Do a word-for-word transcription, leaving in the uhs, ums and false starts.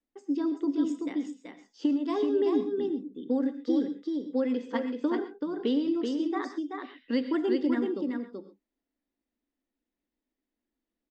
de autopistas. Generalmente, ¿por qué? ¿Por, qué? Por el factor, factor velocidad. velocidad. Recuerden, Recuerden que en autopistas